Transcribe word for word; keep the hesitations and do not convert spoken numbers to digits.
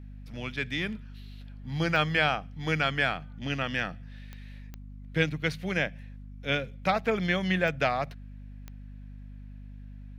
smulge din mâna mea, mâna mea, mâna mea. Pentru că spune, Tatăl meu mi le-a dat